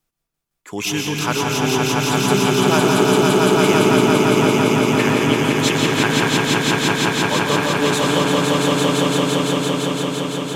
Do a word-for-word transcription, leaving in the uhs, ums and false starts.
교실도 다르고 선생님도 다르고 어떤